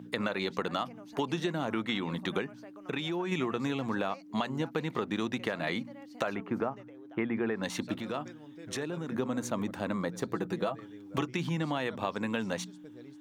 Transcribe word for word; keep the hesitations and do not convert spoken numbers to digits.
എന്നറിയപ്പെടുന്ന പൊതുജനാരോഗ്യ യൂണിറ്റുകൾ റിയോയിലുടനീളമുള്ള മഞ്ഞപ്പനി പ്രതിരോധിക്കാനായി തളിക്കുക, എലികളെ നശിപ്പിക്കുക, ജലനിർഗമന സംവിധാനം മെച്ചപ്പെടുത്തുക, വൃത്തിഹീനമായ ഭവനങ്ങൾ നശി